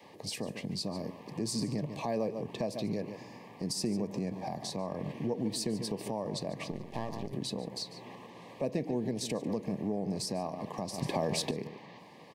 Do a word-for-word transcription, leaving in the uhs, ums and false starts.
construction site. This is, again, a pilot. We're testing it and seeing what the impacts are. And what we've seen so far is actually positive results. But I think we're going to start looking at rolling this out across the entire state.